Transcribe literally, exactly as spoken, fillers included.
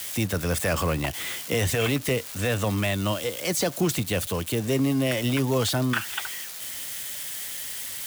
τα τελευταία χρόνια. Ε, θεωρείται δεδομένο, ε, έτσι ακούστηκε αυτό και δεν είναι λίγο σαν